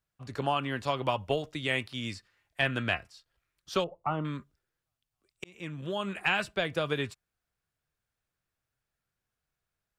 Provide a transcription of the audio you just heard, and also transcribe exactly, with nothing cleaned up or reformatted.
to come on here and talk about both the Yankees and the Mets. So I'm in one aspect of it, it's